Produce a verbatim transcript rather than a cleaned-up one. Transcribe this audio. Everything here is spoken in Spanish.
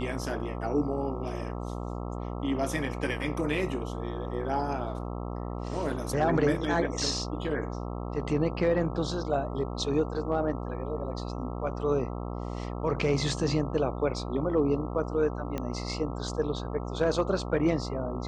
salía humo, eh, ibas en el tren con ellos, eh, era... No, el sí, hombre, me, me, me, se tiene que ver entonces la, el episodio tres nuevamente, la Guerra de las Galaxias en cuatro D, porque ahí sí usted siente la fuerza. Yo me lo vi en cuatro D también, ahí sí siente usted los efectos, o sea, es otra experiencia.